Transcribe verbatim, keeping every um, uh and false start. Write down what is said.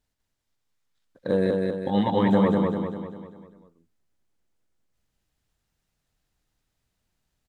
Ee, onunla oynamadım.